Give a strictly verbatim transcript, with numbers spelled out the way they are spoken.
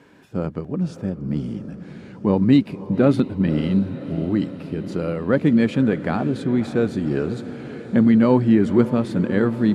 Uh, but what does that mean? Well, meek doesn't mean weak. It's a recognition that God is who he says he is, and we know he is with us in every